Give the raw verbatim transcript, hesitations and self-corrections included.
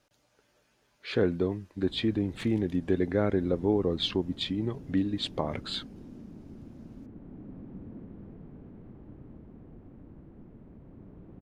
Sheldon decide infine di delegare il lavoro al suo vicino Billy Sparks.